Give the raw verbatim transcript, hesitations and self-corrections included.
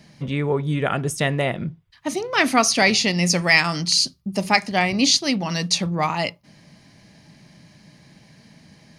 you or you to understand them? I think my frustration is around the fact that I initially wanted to write